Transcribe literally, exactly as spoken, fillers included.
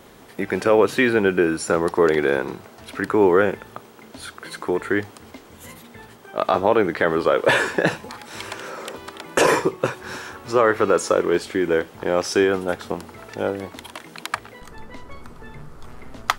You can tell what season it is I'm recording it in. It's pretty cool, right? It's, it's a cool tree. I'm holding the camera sideways. Sorry for that sideways tree there. Yeah, I'll see you in the next one. Yeah, yeah.